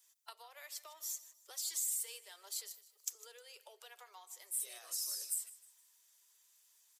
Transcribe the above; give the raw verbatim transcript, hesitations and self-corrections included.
about our spouse, let's just say them. Let's just literally open up our mouths and say yes. those words.